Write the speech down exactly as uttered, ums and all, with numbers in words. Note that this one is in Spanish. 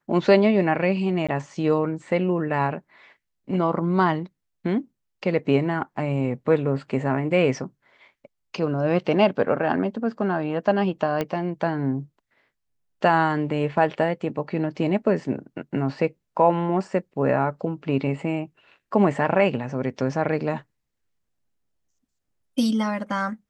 Un sueño y una regeneración celular normal, ¿m? Que le piden a, eh, pues los que saben de eso, que uno debe tener, pero realmente pues con la vida tan agitada y tan, tan, tan de falta de tiempo que uno tiene, pues n- no sé cómo se pueda cumplir ese, como esa regla, sobre todo esa regla. Sí, la verdad.